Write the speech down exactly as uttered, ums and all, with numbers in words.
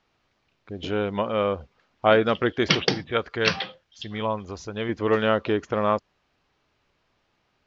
keďže uh, aj napriek tej stoštyridsiatke si Milan zase nevytvoril nejaký extra náskok.